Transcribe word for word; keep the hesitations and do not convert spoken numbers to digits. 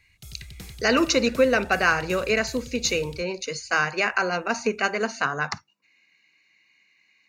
La luce di quel lampadario era sufficiente e necessaria alla vastità della sala.